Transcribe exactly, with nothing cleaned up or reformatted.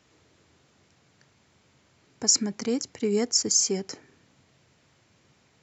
посмотреть привет сосед